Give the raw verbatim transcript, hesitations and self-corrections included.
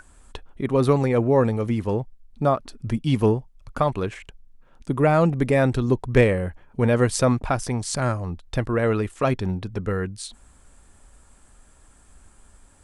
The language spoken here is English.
It was only a warning of evil, not the evil accomplished. The ground began to look bare whenever some passing sound temporarily frightened the birds.